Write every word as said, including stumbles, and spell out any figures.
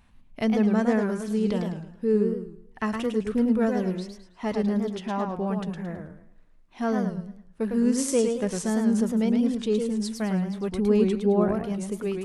And their mother was Leda, who, after the twin brothers had another child born to her, Helen, for whose sake the sons of many of Jason's friends were to wage war against the great